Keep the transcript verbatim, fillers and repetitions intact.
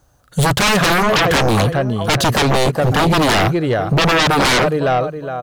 जुथाइ हायुं आफादनि आथिखालनि खुंथायगिरिया बनवारीलाल